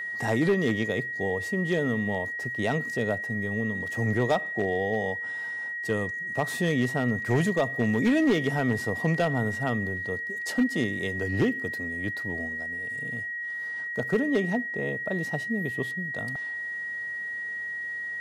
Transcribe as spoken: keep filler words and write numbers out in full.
다 이런 얘기가 있고, 심지어는 뭐 특히 양극재 같은 경우는 뭐 종교 같고, 저 박수영 이사는 교주 같고 뭐 이런 얘기하면서 험담하는 사람들도 천지에 널려 있거든요, 유튜브 공간에. 그러니까 그런 얘기할 때 빨리 사시는 게 좋습니다.